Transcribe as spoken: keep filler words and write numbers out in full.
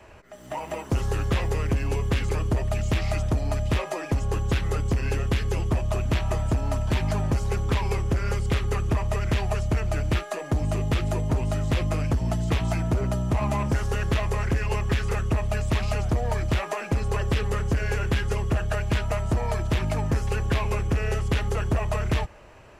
Мама, мне ты говорила, без раков не существует. Я боюсь по темноте, я видел, как они танцуют. Кручу мысли в голове, с кем-то говорил во сне. Мне некому задать вопросы, задаю их сам себе. Мама, мне ты говорила, без раков не существует. Я боюсь по темноте, я видел, как они танцуют. Кручу мысли в голове, с кем-то говорил.